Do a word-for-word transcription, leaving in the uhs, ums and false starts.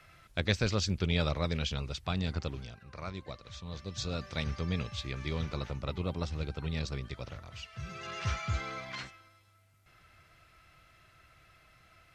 Aquesta és la sintonia de Ràdio Nacional d'Espanya a Catalunya, Ràdio quatre. Són les dotze trenta minuts i em diuen que la temperatura a plaça de Catalunya és de vint-i-quatre graus.